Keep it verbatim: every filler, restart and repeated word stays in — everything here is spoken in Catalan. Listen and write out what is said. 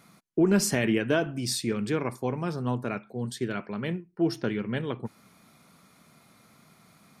Una sèrie d'addicions i reformes han alterat considerablement posteriorment la construcció.